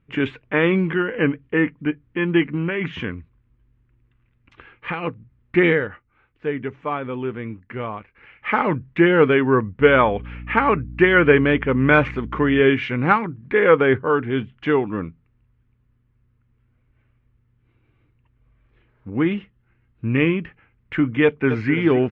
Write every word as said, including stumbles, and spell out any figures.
just anger and indignation. How dare they defy the living God? How dare they rebel? How dare they make a mess of creation? How dare they hurt his children? We need to get the zeal